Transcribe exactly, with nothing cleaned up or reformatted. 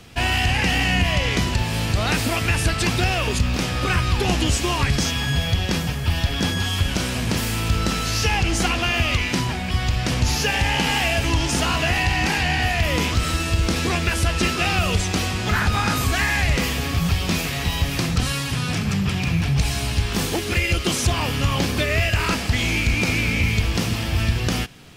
É promessa de Deus pra todos nós. Jerusalém, Jerusalém, promessa de Deus pra você. O brilho do sol não terá